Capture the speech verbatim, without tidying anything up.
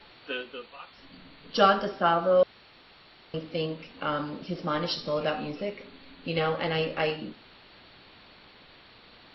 The, the box? John DeSalvo, I think um, his mind is just all about music, you know, and I, I